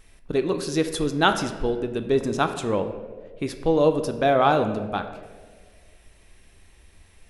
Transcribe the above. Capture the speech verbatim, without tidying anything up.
But it looks as if 'twas Natty's pull did the business after all. He's pulled over to Bear Island and back.